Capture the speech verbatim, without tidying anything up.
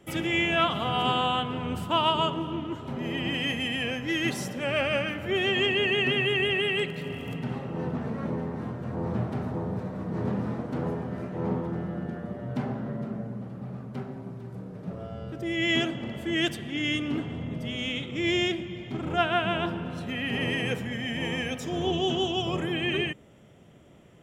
Der Anfang, hier ist der Weg. Der führt in die Irre, der führt zurück.